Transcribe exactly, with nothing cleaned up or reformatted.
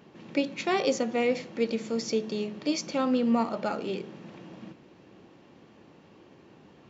Petra IS A very beautiful City Please Tell Me More about IT